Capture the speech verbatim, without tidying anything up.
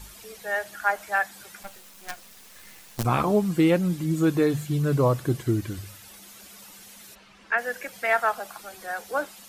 diese drei Tiere zu protegieren. Warum werden diese Delfine dort getötet? Also es gibt mehrere Gründe. Ursprünglich